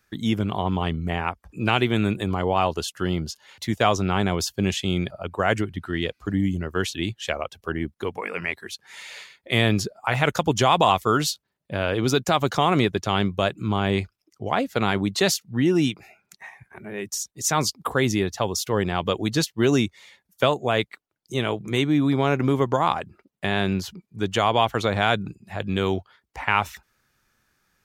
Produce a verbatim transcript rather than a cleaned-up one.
even on my map, not even in, in my wildest dreams. two thousand nine, I was finishing a graduate degree at Purdue University. Shout out to Purdue, go Boilermakers. And I had a couple job offers. Uh, it was a tough economy at the time, but my wife and I, we just really, it's it sounds crazy to tell the story now, but we just really felt like, you know, maybe we wanted to move abroad. And the job offers I had had no path